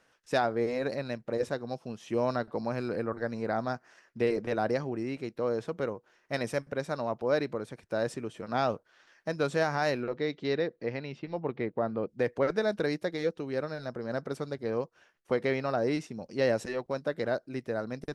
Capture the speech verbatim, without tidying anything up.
O sea, ver en la empresa cómo funciona, cómo es el, el organigrama de- del área jurídica y todo eso, pero en esa empresa no va a poder y por eso es que está desilusionado. Entonces, ajá, él lo que quiere es genísimo porque cuando, después de la entrevista que ellos tuvieron en la primera empresa donde quedó, fue que vino la Dísimo y allá se dio cuenta que era literalmente